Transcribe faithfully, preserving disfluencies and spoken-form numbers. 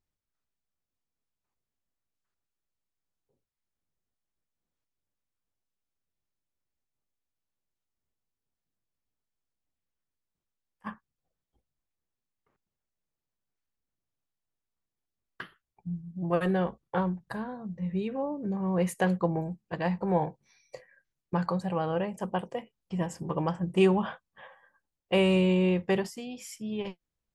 Bueno, acá donde vivo no es tan común. Acá es como más conservadora esta parte, quizás un poco más antigua. Eh, pero sí, sí.